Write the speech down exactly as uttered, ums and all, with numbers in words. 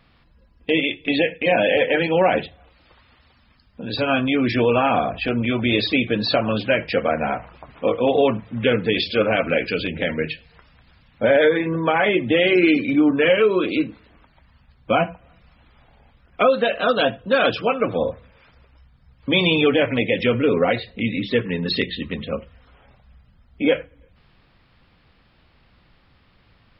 Is it, yeah, everything all right? It's an unusual hour. Shouldn't you be asleep in someone's lecture by now? Or, or, or don't they still have lectures in Cambridge? Uh, in my day, you know, it... What? Oh, that, oh, that, no, it's wonderful. Meaning you'll definitely get your blue, right? He's definitely in the six, he's been told. Yeah.